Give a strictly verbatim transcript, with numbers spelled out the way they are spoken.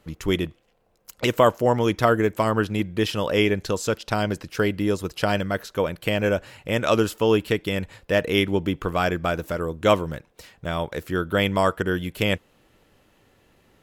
He tweeted, "If our formerly targeted farmers need additional aid until such time as the trade deals with China, Mexico, and Canada and others fully kick in, that aid will be provided by the federal government." Now, if you're a grain marketer, you can't